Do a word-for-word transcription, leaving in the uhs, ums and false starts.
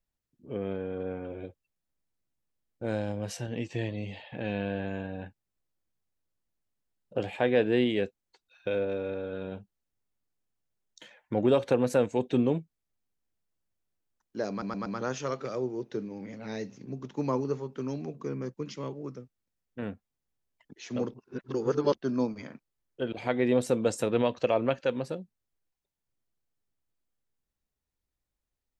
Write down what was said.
آه آه مثلا ايه تاني؟ آه الحاجة ديت آه موجودة أكتر مثلا في أوضة النوم؟ لا، ما ما- ملهاش علاقة قوي بأوضة النوم، يعني عادي ممكن تكون موجودة في أوضة النوم، ممكن ما يكونش موجودة. مم. مش طب مرتبطة بأوضة النوم يعني. الحاجة دي مثلا بستخدمها أكتر على المكتب مثلا؟